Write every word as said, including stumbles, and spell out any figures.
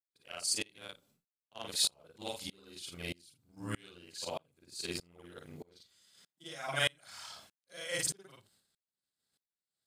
our set, you know, I'm excited. Lockyer Leeds for me is really exciting for this season. What do you reckon, boys? Yeah, I mean, it's a bit of a,